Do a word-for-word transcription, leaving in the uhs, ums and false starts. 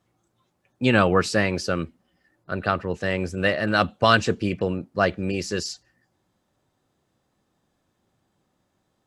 you know, were saying some uncomfortable things, and they and a bunch of people like Mises